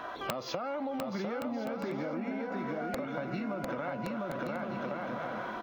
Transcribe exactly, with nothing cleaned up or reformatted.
По самому гребню этой горы проходила грань, грань, грань.